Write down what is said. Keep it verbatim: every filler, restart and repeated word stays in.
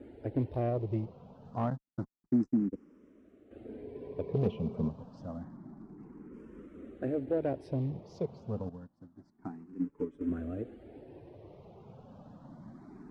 I compile the beat. Art of pleasing a commission from a bookseller. I have brought out some six little works of this kind in the course of my life.